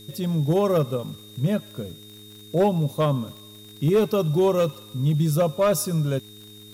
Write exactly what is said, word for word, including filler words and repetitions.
этим городом, Меккой, о Мухаммад, и этот город небезопасен для тебя.